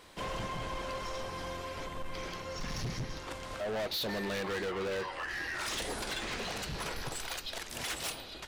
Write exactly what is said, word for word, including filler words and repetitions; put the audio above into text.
I watched someone land right over there.